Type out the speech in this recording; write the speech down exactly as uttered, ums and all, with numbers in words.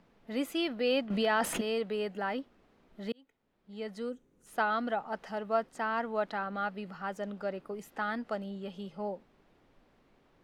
ऋषि वेद व्यासले वेदलाई ऋग, यजुर, साम र अथर्व चारवटामा विभाजन गरेको स्थान पनि यही हो।